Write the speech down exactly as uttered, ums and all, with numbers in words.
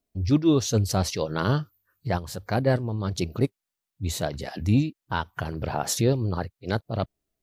judul sensasional yang sekadar memancing klik bisa jadi akan berhasil menarik minat para